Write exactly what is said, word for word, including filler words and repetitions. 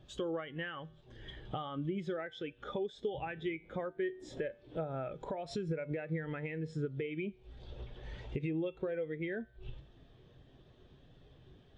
store right now. Um, these are actually Coastal I J carpets, that uh, crosses that I've got here in my hand. This is a baby. If you look right over here,